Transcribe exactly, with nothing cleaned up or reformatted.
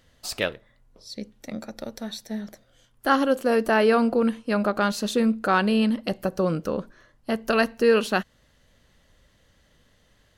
Skelly. Sitten katsotaan täältä. Tahdot löytää jonkun, jonka kanssa synkkaa niin, että tuntuu. Et ole tylsä.